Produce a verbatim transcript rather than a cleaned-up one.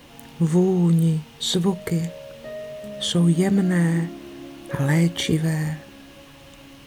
vůni, zvuky jsou jemné a léčivé.